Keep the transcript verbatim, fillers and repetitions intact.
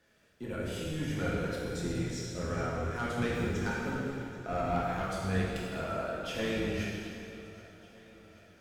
you know, a huge amount of expertise around how to make things happen, uh, how to make uh, change